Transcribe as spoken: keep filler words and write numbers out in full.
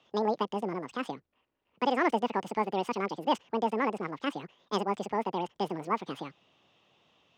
namely that Desdemona loves Cassio. But it is almost as difficult to suppose that there is such an object as this, when Desdemona does not love Cassio, as it was to suppose that there is Desdemona's love for Cassio.